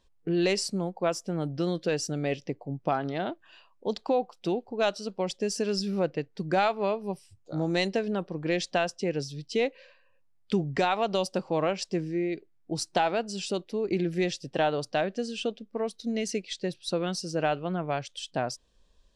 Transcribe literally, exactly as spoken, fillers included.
лесно, когато сте на дъното, да се намерите компания, отколкото когато започнете да се развивате. Тогава, в да. момента ви на прогрес, щастие и развитие, тогава доста хора ще ви оставят, защото или вие ще трябва да оставите, защото просто не всеки ще е способен да се зарадва на вашето щастие.